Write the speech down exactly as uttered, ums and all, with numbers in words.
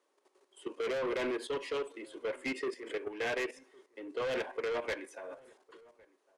Superó grandes hoyos y superficies irregulares en todas las pruebas realizadas.